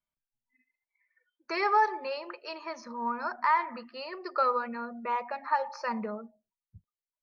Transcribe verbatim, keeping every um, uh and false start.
They were named in his honor and became the Governor Bacon Heights Center.